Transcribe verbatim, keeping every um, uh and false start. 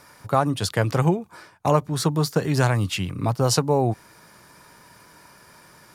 lokálním českém trhu, ale působil jste i v zahraničí. Máte za sebou